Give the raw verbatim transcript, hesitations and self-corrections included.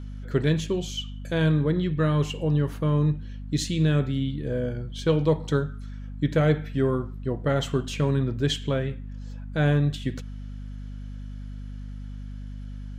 credentials, and when you browse on your phone, you see now the uh, Cell Doctor. You type your, your password shown in the display, and you